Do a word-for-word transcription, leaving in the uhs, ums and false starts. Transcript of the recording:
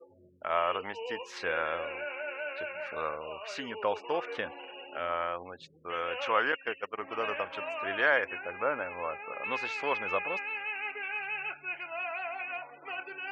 разместить в синей толстовке, значит, человека, который куда-то там что-то стреляет и так далее. Вот. Ну, значит, сложный запрос.